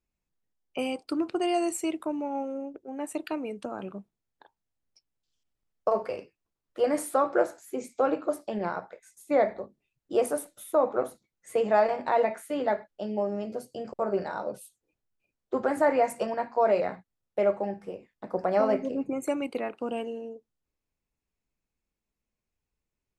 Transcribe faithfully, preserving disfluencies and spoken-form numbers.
Eh, ¿tú me podrías decir como un, un acercamiento o algo? Ok, tienes soplos sistólicos en ápex, ¿cierto? Y esos soplos se irradian a la axila en movimientos incoordinados. Tú pensarías en una corea, pero ¿con qué? ¿Acompañado Con de qué? insuficiencia mitral por el,